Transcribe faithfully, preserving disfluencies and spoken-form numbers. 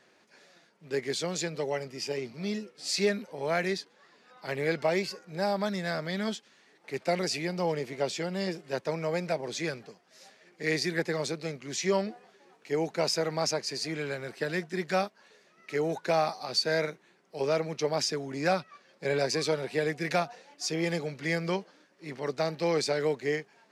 de que son ciento cuarenta y seis mil cien hogares a nivel país, nada más ni nada menos, que están recibiendo bonificaciones de hasta un noventa por ciento. Es decir, que este concepto de inclusión, que busca hacer más accesible la energía eléctrica, que busca hacer o dar mucho más seguridad en el acceso a energía eléctrica, se viene cumpliendo y por tanto es algo que